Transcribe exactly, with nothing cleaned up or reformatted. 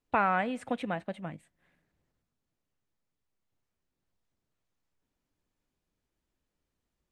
Paz, conte mais, conte mais.